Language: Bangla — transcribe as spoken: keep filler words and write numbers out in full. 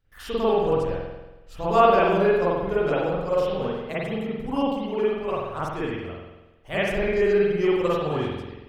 একশোতম পর্যায়ে সবার ব্যবহারের কম্পিউটার ব্যবহার করার সময় একজনকে পুরো কিবোর্ডের উপর হাসতে দেখলাম। হ্যান্ড স্যানিটাইজার ভিডিও করার সময় হয়েছে।